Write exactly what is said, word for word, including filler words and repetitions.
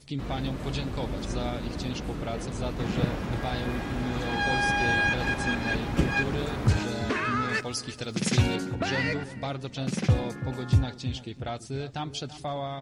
Wszystkim paniom podziękować za ich ciężką pracę, za to, że dbają i pilnują polskiej tradycyjnej kultury, że pilnują polskich tradycyjnych obrzędów. Bardzo często po godzinach ciężkiej pracy tam przetrwała